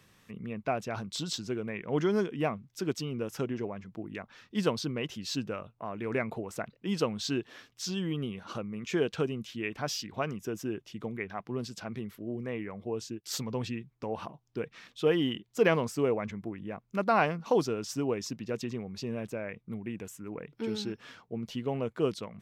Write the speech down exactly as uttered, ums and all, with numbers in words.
里面大家很支持这个内容，我觉得那个一样，这个经营的策略就完全不一样。一种是媒体式的、呃、流量扩散，一种是基于你很明确的特定 T A， 他喜欢你这次提供给他，不论是产品、服务、内容或者是什么东西都好。对，所以这两种思维完全不一样。那当然后者的思维是比较接近我们现在在努力的思维，就是我们提供了各种